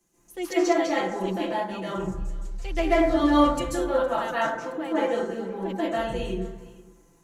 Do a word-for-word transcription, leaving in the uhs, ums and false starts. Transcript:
Xin trân trọng bốn phẩy ba tỷ đồng. Cách đây không lâu, YouTuber Quả Phạm cũng quay đầu tư bốn phẩy ba tỷ.